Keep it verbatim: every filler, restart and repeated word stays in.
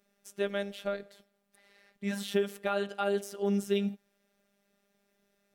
der Menschheit. Dieses Schiff galt als unsinkbar